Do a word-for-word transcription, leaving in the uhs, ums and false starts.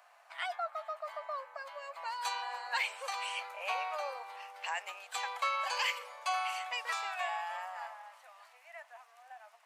에이구 반응이 참 좋다. 아이고 좋아. 저 비비라도 한번 올라가볼까?